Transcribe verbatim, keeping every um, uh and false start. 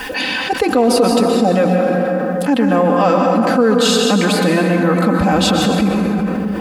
I think also to kind of, I don't know, uh, encourage understanding or compassion for people